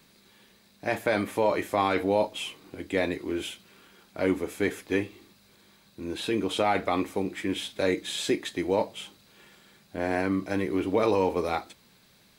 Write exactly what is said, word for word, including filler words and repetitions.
F M forty-five watts, again it was over fifty, and the single sideband function states sixty watts, um, and it was well over that.